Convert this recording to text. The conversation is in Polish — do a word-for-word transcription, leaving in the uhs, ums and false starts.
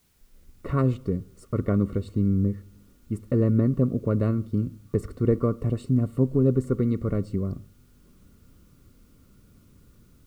Każdy z organów roślinnych jest elementem układanki, bez którego ta roślina w ogóle by sobie nie poradziła.